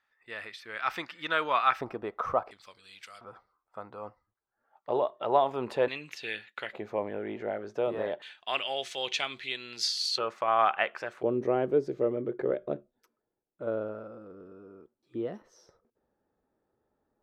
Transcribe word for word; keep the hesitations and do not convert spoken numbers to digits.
Yeah, H two O. I think, you know what, I think he'll be a cracking Formula E driver, Vandoorne. A lot, a lot of them turn into cracking Formula E drivers, don't yeah. they? On all four champions so far, ex F one drivers, if I remember correctly. Uh, yes.